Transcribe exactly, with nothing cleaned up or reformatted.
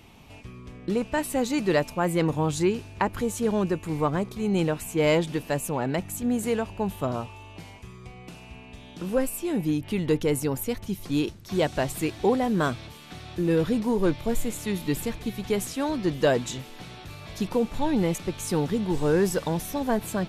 Les passagers de la troisième rangée apprécieront de pouvoir incliner leur siège de façon à maximiser leur confort. Voici un véhicule d'occasion certifié qui a passé haut la main le rigoureux processus de certification de Dodge, qui comprend une inspection rigoureuse en cent vingt-cinq